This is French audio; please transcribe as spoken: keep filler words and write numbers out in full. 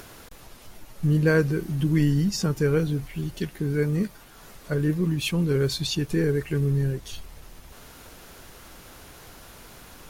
Milad Doueihi s'intéresse depuis quelques années à l'évolution de la société avec le numérique.